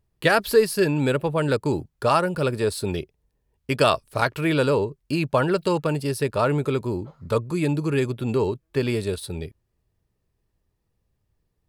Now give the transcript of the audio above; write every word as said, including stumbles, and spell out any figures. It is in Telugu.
క్యాప్సైసిన్ మిరప పండ్లకు కారం కలుగజేస్తుంది, ఇక ఫ్యాక్టరీలలో ఈ పండ్లతో పనిచేసే కార్మికులకు దగ్గు ఎందుకు రేగుతుందో తెలియజేస్తుంది.